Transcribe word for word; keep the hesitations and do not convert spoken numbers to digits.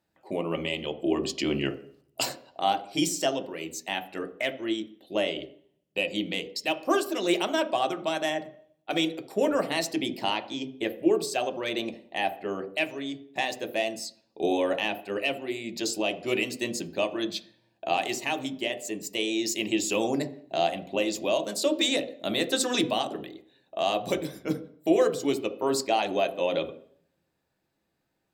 corner Emmanuel Forbes Junior Uh, he celebrates after every play that he makes. Now, personally, I'm not bothered by that. I mean, a corner has to be cocky. If Forbes celebrating after every pass defense or after every just like good instance of coverage uh, is how he gets and stays in his zone uh, and plays well, then so be it. I mean, it doesn't really bother me. Uh, but Forbes was the first guy who I thought of